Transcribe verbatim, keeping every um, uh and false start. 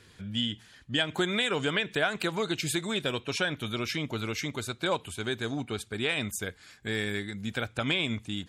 di Bianco e Nero. Ovviamente anche a voi che ci seguite all'ottocento zero cinque zero cinque settantotto, se avete avuto esperienze eh, di trattamenti